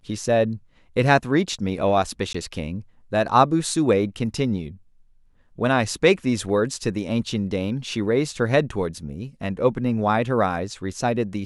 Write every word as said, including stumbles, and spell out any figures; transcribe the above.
he said, "It hath reached me, O auspicious king, that Abu Suwaid continued. When I spake these words to the ancient dame, she raised her head towards me, and opening wide her eyes, recited the